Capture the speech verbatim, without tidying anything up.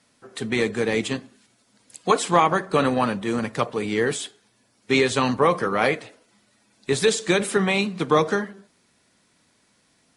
to be a good agent? What's Robert going to want to do in a couple of years? Be his own broker, right? Is this good for me, the broker?